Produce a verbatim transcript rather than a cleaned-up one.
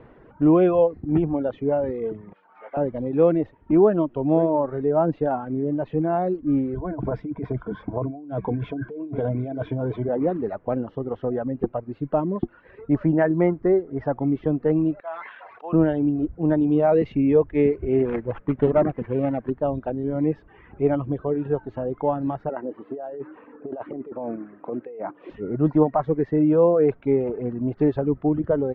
luego mismo en la ciudad de, de acá de Canelones, y bueno, tomó relevancia a nivel nacional, y bueno, fue así que se, se formó una comisión técnica de la Unidad Nacional de Seguridad Vial, de la cual nosotros obviamente participamos, y finalmente esa comisión técnica por unanimidad decidió que eh, los pictogramas que se habían aplicado en Canelones eran los mejores y los que se adecuaban más a las necesidades de la gente con, con T E A. El último paso que se dio es que el Ministerio de Salud Pública lo